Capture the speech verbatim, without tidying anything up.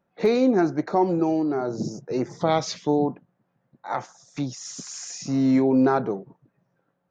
Pain has become known as a fast food aficionado.